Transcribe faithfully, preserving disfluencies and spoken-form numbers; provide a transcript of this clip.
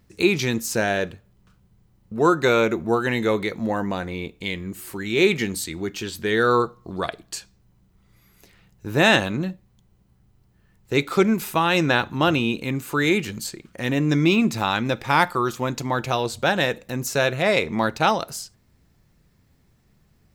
Agent said, we're good. We're going to go get more money in free agency, which is their right. Then they couldn't find that money in free agency. And in the meantime, the Packers went to Martellus Bennett and said, hey, Martellus,